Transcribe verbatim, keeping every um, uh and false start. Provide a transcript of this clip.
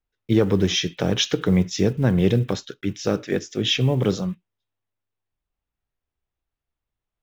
И я буду считать, что Комитет намерен поступить соответствующим образом.